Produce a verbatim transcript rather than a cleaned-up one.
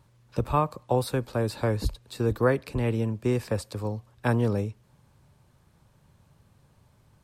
The park also plays host to the Great Canadian Beer Festival annually.